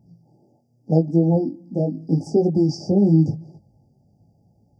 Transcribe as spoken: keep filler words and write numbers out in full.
that, that instead of being shamed